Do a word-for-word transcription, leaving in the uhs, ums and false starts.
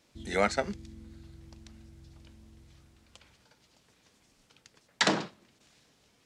You want something?